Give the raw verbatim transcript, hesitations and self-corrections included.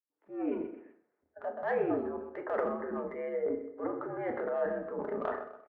大の力あるので、ご、ろくメートルあると思います。